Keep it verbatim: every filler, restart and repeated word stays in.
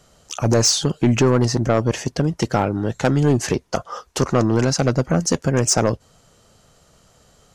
Adesso il giovane sembrava perfettamente calmo e camminò in fretta, tornando nella sala da pranzo e poi nel salotto.